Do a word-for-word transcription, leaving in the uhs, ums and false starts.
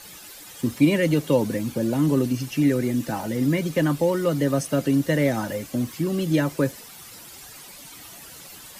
Sul finire di ottobre, in quell'angolo di Sicilia orientale, il Medican Apollo ha devastato intere aree, con fiumi di acque